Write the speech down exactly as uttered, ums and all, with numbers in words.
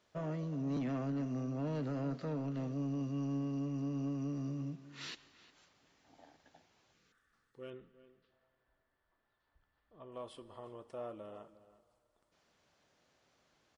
إني أعلم ما لا تعلمون. When Allah subhanahu wa ta'ala